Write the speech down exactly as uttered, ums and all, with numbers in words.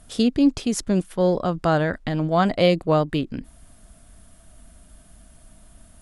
heaping teaspoonful of butter, and one egg well beaten.